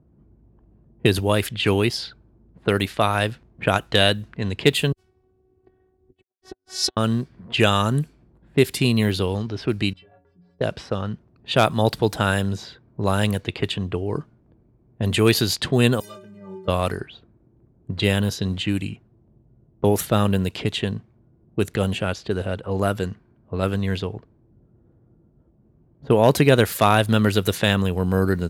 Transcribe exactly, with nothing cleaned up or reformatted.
His wife, Joyce, thirty-five, shot dead in the kitchen. Son, John, fifteen years old. This would be stepson, shot multiple times, lying at the kitchen door. And Joyce's twin eleven-year-old daughters, Janice and Judy, both found in the kitchen with gunshots to the head, eleven, eleven years old. So altogether, five members of the family were murdered